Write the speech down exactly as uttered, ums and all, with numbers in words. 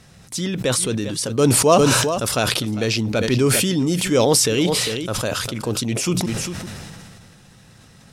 Persuadé de sa bonne foi, bonne foi, un frère qu'il n'imagine pas pédophile ni tueur en série, un frère qu'il continue de soutenir.